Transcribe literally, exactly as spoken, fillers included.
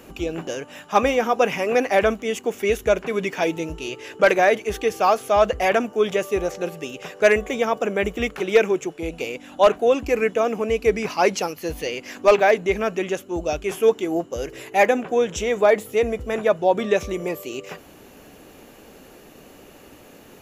के अंदर हमें यहाँ पर हैंगमैन एडम पेज को फेस करते हुए दिखाई देंगे। बट गाइज इसके साथ साथ एडम कोल जैसे रेसलर्स भी करंटली यहाँ पर मेडिकली क्लियर हो चुके हैं और कोल के रिटर्न होने के भी हाई चांसेस है। वेल गाइज देखना दिलचस्प होगा कि शो के ऊपर एडम कोल, जे वाइट, शेन मैकमैन या बॉबी लेस्ली में से